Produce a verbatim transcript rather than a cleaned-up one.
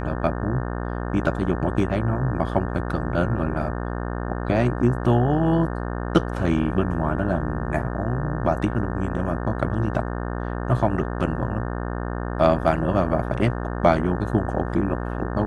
là bạn muốn đi tập thể dục mỗi khi thấy nóng, mà không phải cần đến gọi là một cái yếu tố tức thì bên ngoài đó là não và tiết endorphin để mà có cảm hứng đi tập. Nó không được bền vững lắm. Ờ, và nữa là và phải ép bà vô cái khuôn khổ kỷ luật